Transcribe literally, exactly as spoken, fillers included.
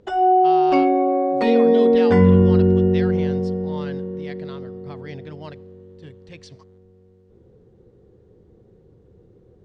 uh, they are no doubt going to want to put their hands on the economic recovery and are going to want to take some